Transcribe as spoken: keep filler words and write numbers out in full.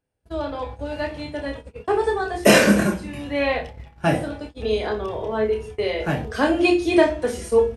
あの声掛けいただいた時、たまたま私が途中で、はい、その時にあのお会いできて、はい、感激だったし、そっ